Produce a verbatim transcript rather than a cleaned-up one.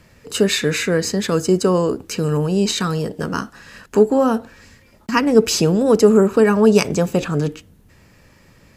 确实是新手机就挺容易上瘾的吧。不过它那个屏幕就是会让我眼睛非常的